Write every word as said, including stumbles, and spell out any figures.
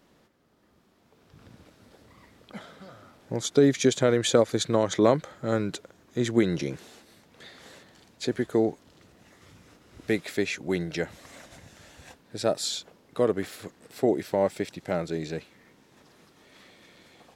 Well, Steve's just had himself this nice lump and he's whinging. Typical big fish whinger. Because that's got to be forty-five, fifty pounds easy.